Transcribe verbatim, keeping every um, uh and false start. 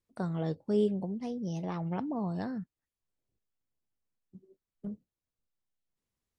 Cần lời khuyên cũng thấy nhẹ lòng lắm rồi á.